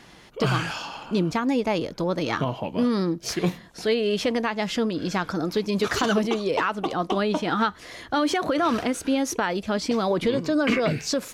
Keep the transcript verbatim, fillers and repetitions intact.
对吧？你们家那一代也多的呀。哦，好吧。嗯，行。所以先跟大家声明一下，可能最近就看到就野鸭子比较多一些哈。呃，先回到我们 S B S 吧，一条新闻，我觉得真的是是